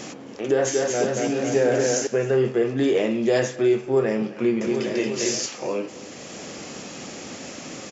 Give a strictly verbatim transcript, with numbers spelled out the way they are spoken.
Just nothing, just spend time with family and just play phone and play video games.